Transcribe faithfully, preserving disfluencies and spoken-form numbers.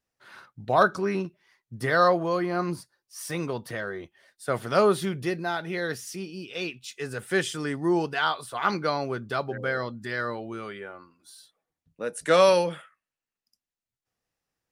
Barkley, Darrell Williams, Singletary. So for those who did not hear, C E H is officially ruled out. So I'm going with double barrel Darrell Williams. Let's go.